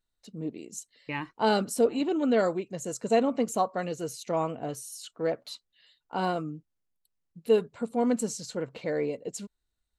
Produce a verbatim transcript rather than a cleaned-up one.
movies. Yeah. Um, so even when there are weaknesses, because I don't think Saltburn is as strong a script, um, the performances to sort of carry it. It's